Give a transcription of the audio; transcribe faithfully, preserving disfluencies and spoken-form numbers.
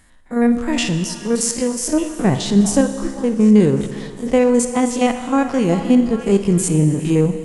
Her impressions were still so fresh and so quickly renewed that there was as yet hardly a hint of vacancy in the view.